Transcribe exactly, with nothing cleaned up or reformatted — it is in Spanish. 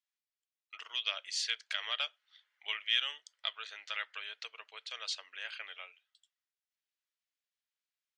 Ruda y Seth Kamara volvieron a presentar el proyecto propuesto en la Asamblea General.